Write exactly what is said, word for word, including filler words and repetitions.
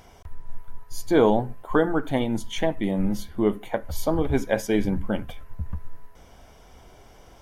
Still, Krim retains champions who have kept some of his essays in print.